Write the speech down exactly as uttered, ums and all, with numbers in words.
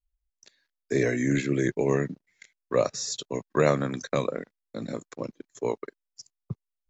They are usually orange, rust, or brown in color and have pointed forewings.